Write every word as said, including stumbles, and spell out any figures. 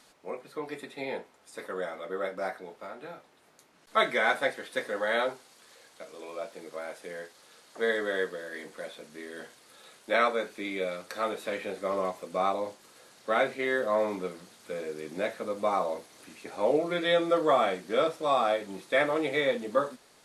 What if it's going to get you tan? Stick around. I'll be right back and we'll find out. Alright guys, thanks for sticking around. Got a little left in the glass here. Very, very, very impressive beer. Now that the uh, condensation has gone off the bottle, right here on the, the, the neck of the bottle, if you hold it in the right, just like, and you stand on your head and you burp,